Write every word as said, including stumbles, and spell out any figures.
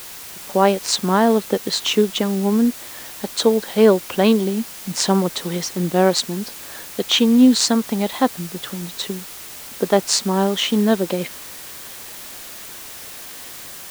The quiet smile of that astute young woman had told Hale plainly, and somewhat to his embarrassment, that she knew something had happened between the two, but that smile she never gave.